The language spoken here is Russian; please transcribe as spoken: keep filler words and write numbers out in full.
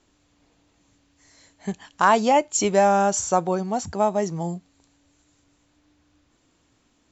а я тебя с собой москва возьму